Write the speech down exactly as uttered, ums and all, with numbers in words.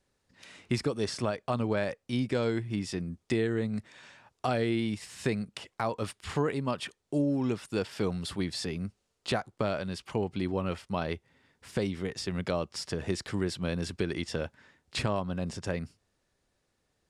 He's got this like unaware ego. He's endearing. I think out of pretty much all of the films we've seen, Jack Burton is probably one of my favourites in regards to his charisma and his ability to charm and entertain.